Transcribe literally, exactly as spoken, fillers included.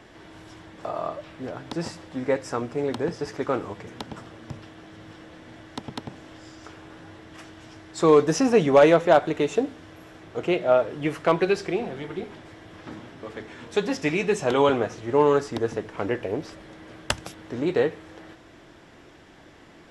uh, yeah, just you get something like this. Just click on OK. So this is the U I of your application. Okay, uh, you've come to the screen, everybody? Perfect. So just delete this hello world message. You don't want to see this like one hundred times. Delete it.